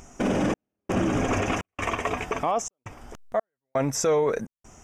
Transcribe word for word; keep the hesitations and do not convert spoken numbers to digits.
Awesome. All right, everyone. So